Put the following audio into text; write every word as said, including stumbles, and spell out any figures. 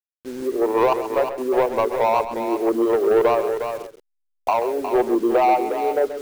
الرحمة ومصابيح الغرر. أعوذ بالله من